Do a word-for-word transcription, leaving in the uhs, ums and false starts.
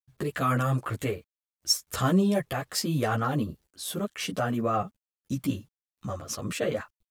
यात्रिकाणां कृते स्थानीयट्याक्सीयानानि सुरक्षितानि वा इति मम संशयः।